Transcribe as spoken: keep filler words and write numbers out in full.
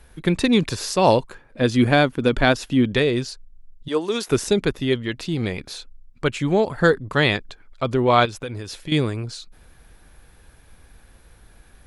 you continue to sulk, as you have for the past few days, you'll lose the sympathy of your teammates, but you won't hurt Grant otherwise than his feelings.